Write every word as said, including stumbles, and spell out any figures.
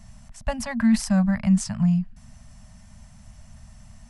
Spencer grew sober instantly.